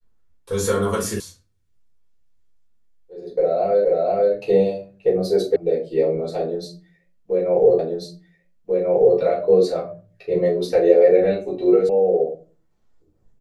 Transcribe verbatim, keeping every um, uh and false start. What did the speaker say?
Entonces te van a ofrecer. Pues esperar a ver, esperar a ver qué, qué nos espera de aquí a unos años. Bueno, o años. Bueno, otra cosa que me gustaría ver en el futuro es como